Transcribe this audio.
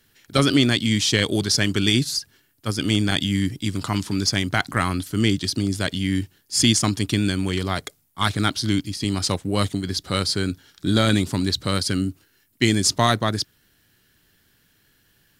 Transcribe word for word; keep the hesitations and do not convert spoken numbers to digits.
It doesn't mean that you share all the same beliefs. It doesn't mean that you even come from the same background. For me, it just means that you see something in them where you're like, I can absolutely see myself working with this person, learning from this person, being inspired by this.